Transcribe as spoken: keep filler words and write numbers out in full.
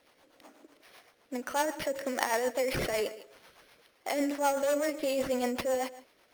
The cloud took them out of their sight, and while they were gazing into the